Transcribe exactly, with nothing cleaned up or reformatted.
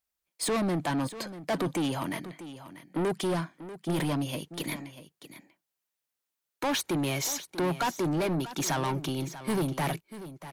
Suomentanut Tatu Tiihonen. Lukija Mirjami Heikkinen. Postimies tuo Katin lemmikkisalonkiin hyvin tärkeä.